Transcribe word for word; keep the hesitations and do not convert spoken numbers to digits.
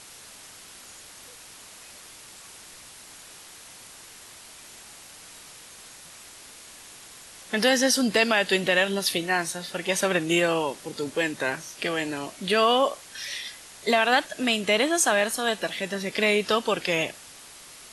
Entonces es un tema de tu interés las finanzas, porque has aprendido por tu cuenta. Qué bueno. Yo, la verdad, me interesa saber sobre tarjetas de crédito porque